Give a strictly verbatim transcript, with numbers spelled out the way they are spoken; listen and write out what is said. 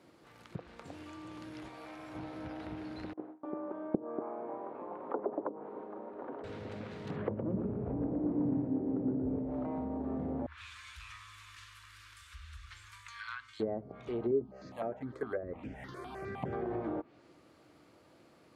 Yes, it is starting to rain.